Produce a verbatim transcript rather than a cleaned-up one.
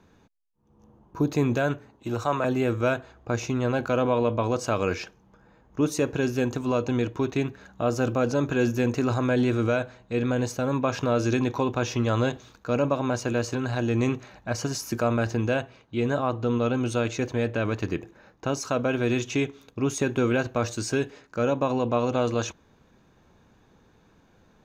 Putindən İlham Əliyev və Paşinyana Qarabağla bağlı çağırış. Rusiya prezidenti Vladimir Putin, Azərbaycan prezidenti İlham Əliyevi və Ermənistanın baş naziri Nikol Paşinyanı Qarabağ məsələsinin həllinin əsas istiqamətində yeni addımları müzakirə etməyə dəvət edib. TASS xəbər verir ki, Rusiya dövlət başçısı Qarabağla bağlı razılaşma